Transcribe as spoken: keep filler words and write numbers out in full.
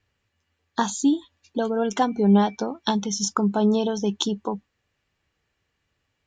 Así, logró el campeonato ante sus compañeros de equipo.